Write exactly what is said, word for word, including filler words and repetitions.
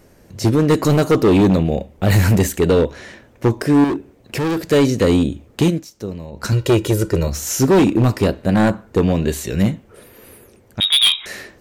自分でこんなことを言うのもあれなんですけど、僕、協力隊時代、現地との関係築くのすごいうまくやったなって思うんですよね。